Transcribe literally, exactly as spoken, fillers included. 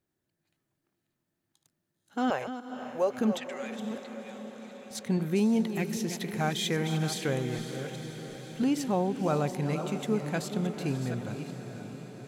Hi, welcome to DriveSpot. It's convenient access to car sharing in Australia. Please hold while I connect you to a customer team member.